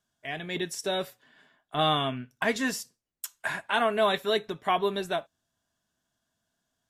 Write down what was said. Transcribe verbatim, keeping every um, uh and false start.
animated stuff. Um, I just, I don't know. I feel like the problem is that